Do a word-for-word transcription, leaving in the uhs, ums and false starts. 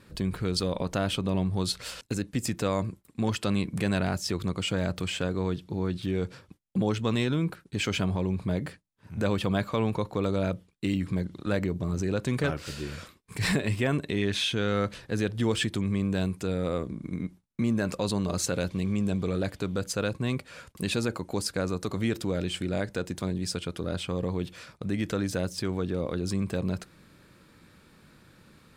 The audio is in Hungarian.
tünkhöz, a, a társadalomhoz. Ez egy picit a mostani generációknak a sajátossága, hogy, hogy mostban élünk, és sosem halunk meg, de hogyha meghalunk, akkor legalább éljük meg legjobban az életünket. Igen, és ezért gyorsítunk mindent, mindent azonnal szeretnénk, mindenből a legtöbbet szeretnénk, és ezek a kockázatok, a virtuális világ, tehát itt van egy visszacsatolás arra, hogy a digitalizáció vagy, a, vagy az internet